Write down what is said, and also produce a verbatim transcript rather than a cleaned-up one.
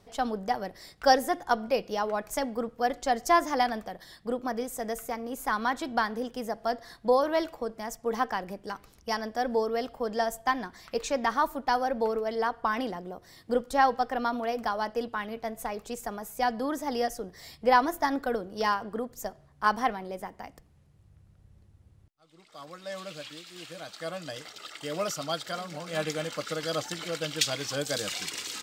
च्या मुद्द्यावर कर्जत अपडेट या व्हॉट्सॲप ग्रुपवर चर्चा झाल्यानंतर ग्रुपमधील सदस्यांनी सामाजिक बांधिलकी जपत बोरवेल खोदण्यास पुढाकार घेतला। यानंतर बोरवेल खोदलं असताना एकशे दहा फुटावर बोरवेलला पाणी लागलं। ग्रुपच्या उपक्रमामुळे गावातील पाणी टंचाईची समस्या दूर झाली असून ग्रामस्थांकडून या ग्रुपचं आभार मानले जात आहेत। ग्रुप आवडला एवढ्यासाठी की इथे राजकारण नाही, केवळ समाजकारण म्हणून या ठिकाणी पत्रकार असतील किंवा त्यांचे सारे सहकारी असतील